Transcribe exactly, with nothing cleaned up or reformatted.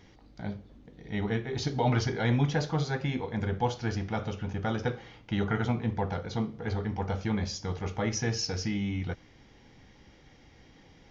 Es, hombre, hay muchas cosas aquí entre postres y platos principales que yo creo que son, importa, son eso, importaciones de otros países, así...